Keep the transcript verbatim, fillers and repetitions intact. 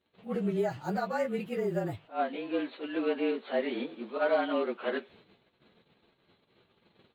கூடும் இல்லையா? அந்த அபாயம் இருக்கிறது தானே? நீங்கள் சொல்லுவது சரி. இவ்வாறான ஒரு கருத்து